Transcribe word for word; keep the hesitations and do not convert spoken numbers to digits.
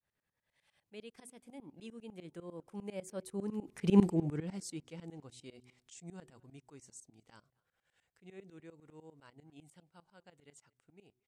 메리카사트는 미국인들도 국내에서 좋은 그림 공부를 할 수 있게 하는 것이 중요하다고 믿고 있었습니다. 그녀의 노력으로 많은 인상파 화가들의 작품이